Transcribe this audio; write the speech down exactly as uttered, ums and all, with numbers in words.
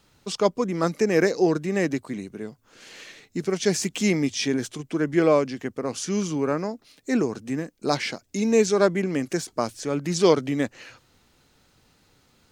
lo scopo di mantenere ordine ed equilibrio. I processi chimici e le strutture biologiche però si usurano e l'ordine lascia inesorabilmente spazio al disordine.